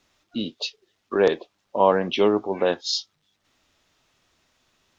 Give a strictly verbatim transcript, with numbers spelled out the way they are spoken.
eat, bread, or endurable less.